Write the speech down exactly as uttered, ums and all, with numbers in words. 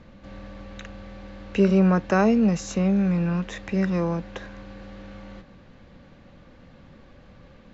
перемотай на семь минут вперед